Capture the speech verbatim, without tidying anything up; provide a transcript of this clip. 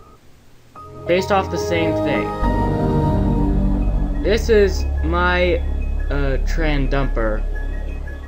based off the same thing. This is my uh, Tran Dumper.